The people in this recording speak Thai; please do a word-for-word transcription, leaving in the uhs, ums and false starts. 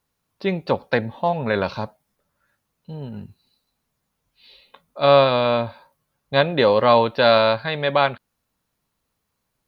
จิ้งจกเต็มห้องเลยเหรอครับ? อืม เอ่อ งั้นเดี๋ยวเราจะให้แม่บ้าน